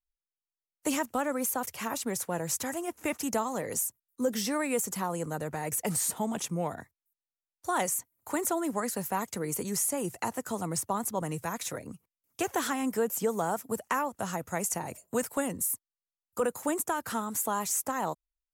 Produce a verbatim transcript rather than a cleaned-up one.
They have buttery soft cashmere sweaters starting at fifty dollars, luxurious Italian leather bags, and so much more. Plus, Quince only works with factories that use safe, ethical, and responsible manufacturing. Get the high-end goods you'll love without the high price tag with Quince. Go to quince.com slash style